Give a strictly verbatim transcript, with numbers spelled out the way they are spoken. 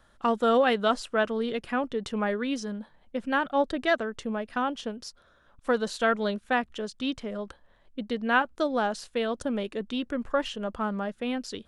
Although I thus readily accounted to my reason, if not altogether to my conscience, for the startling fact just detailed, it did not the less fail to make a deep impression upon my fancy.